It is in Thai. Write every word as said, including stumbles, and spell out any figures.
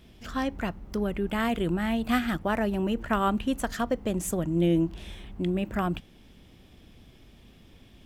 ค่อยปรับตัวดูได้หรือไม่ถ้าหากว่าเรายังไม่พร้อมที่จะเข้าไปเป็นส่วนหนึ่งไม่พร้อม